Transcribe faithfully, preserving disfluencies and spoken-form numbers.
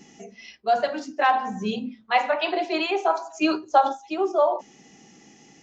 Gostamos de traduzir, mas para quem preferir soft skills, soft skills ou